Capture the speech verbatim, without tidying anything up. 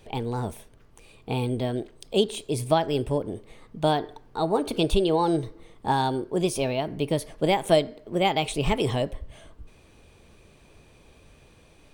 and love. And um, each is vitally important. But I want to continue on um, with this area because without, fo- without actually having hope,